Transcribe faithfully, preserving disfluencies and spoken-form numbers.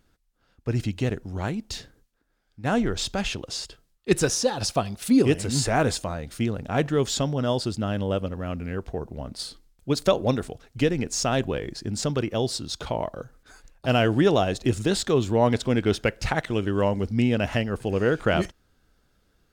But if you get it right, now you're a specialist. It's a satisfying feeling. It's a satisfying feeling. I drove someone else's nine eleven around an airport once. It felt wonderful, getting it sideways in somebody else's car. And I realized if this goes wrong, it's going to go spectacularly wrong with me and a hangar full of aircraft.